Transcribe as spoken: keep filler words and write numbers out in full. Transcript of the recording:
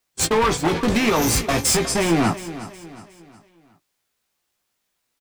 Stores with the deals at six A M